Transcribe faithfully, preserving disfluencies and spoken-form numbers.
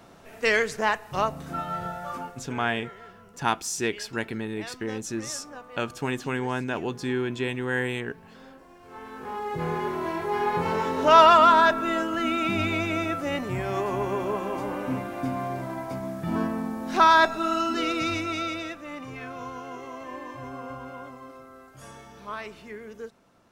There's that up. So my top six recommended experiences of twenty twenty-one that we'll do in January. Or... Oh, I believe in you. I believe in you. I hear the